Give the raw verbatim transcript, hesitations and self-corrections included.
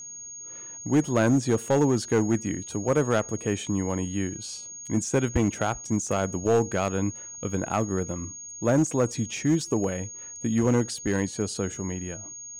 With Lens, your followers go with you to whatever application you want to use. And instead of being trapped inside the walled garden of an algorithm, Lens lets you choose the way that you want to experience your social media.